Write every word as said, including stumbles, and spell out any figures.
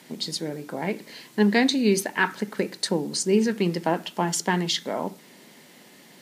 which is really great. And I'm going to use the Appliquick tools. These have been developed by a Spanish girl.